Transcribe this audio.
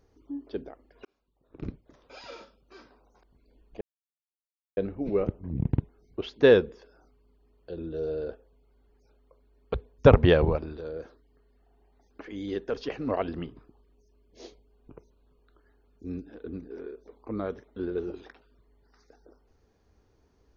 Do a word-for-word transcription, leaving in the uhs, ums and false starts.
Sedang. كان هو أستاذ التربية وال في ترشيح المعلمين. قلنا